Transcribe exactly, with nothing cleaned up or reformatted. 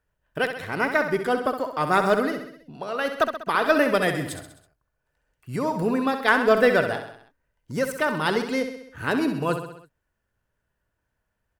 र खानाका विकल्पको अभावहरूले मलाई त पागल नै बनाइदिन्छ। यो भूमिमा काम गर्दै गर्दा यसका मालिकले हामी मज